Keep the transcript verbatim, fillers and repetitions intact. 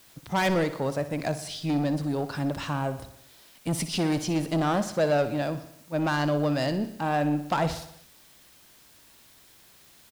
primary cause, I think, as humans, we all kind of have insecurities in us, whether, you know, we're man or woman. Um, but I